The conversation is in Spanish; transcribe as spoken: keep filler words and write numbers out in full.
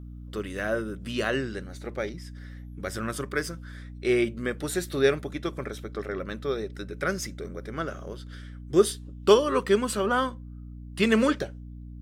autoridad vial de nuestro país. Va a ser una sorpresa. Eh, me puse a estudiar un poquito con respecto al reglamento de, de, de tránsito en Guatemala. ¿Vos? Vos, todo lo que hemos hablado tiene multa.